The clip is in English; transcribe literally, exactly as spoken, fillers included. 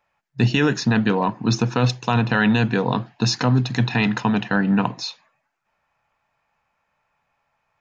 The Helix Nebula was the first planetary nebula discovered to contain cometary knots.